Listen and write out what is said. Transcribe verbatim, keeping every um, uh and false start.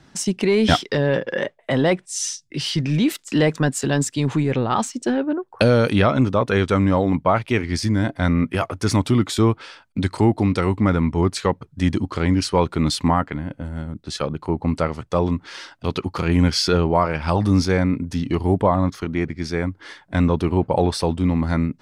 kreeg. Ja. Uh, hij lijkt geliefd, lijkt met Zelensky een goede relatie te hebben ook. Uh, ja, inderdaad. Hij heeft hem nu al een paar keer gezien. Hè. En ja, het is natuurlijk zo, De Croo komt daar ook met een boodschap die de Oekraïners wel kunnen smaken. Hè. Uh, dus ja, De Croo komt daar vertellen dat de Oekraïners uh, ware helden zijn die Europa aan het verdedigen zijn en dat Europa alles zal doen om hen